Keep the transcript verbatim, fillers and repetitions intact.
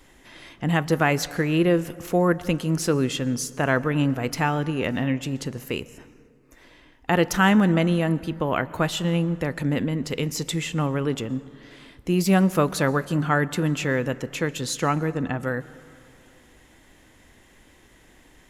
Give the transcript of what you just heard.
and have devised creative, forward-thinking solutions that are bringing vitality and energy to the faith. At a time when many young people are questioning their commitment to institutional religion, these young folks are working hard to ensure that the church is stronger than ever